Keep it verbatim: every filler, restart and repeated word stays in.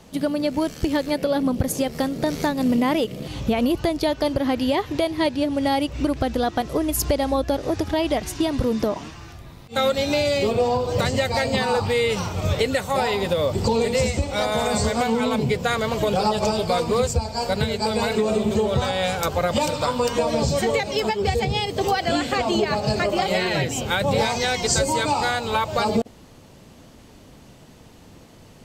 juga menyebut pihaknya telah mempersiapkan tantangan menarik, yakni tanjakan berhadiah dan hadiah menarik berupa delapan unit sepeda motor untuk riders yang beruntung. Tahun ini tanjakannya lebih indahoy gitu. Jadi uh, memang alam kita memang kontennya cukup bagus karena itu memang ditunggu oleh uh, para peserta. Setiap event biasanya yang ditunggu adalah hadiah. Hadiahnya yes, apa nih? Hadiahnya kita siapkan delapan